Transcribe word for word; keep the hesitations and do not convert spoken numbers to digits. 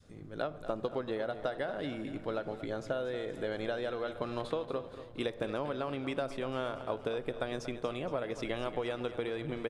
¿verdad? Tanto por llegar hasta acá y, y por la confianza de, de venir a dialogar con nosotros, y le extendemos, ¿verdad?, una invitación a, a ustedes que están en sintonía para que sigan apoyando el periodismo investigativo.